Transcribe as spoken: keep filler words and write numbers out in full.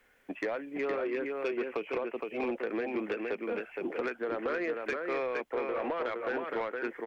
inițial este desfășurată prin intermediul de S P. Înțelegerea mea este că programarea pentru acest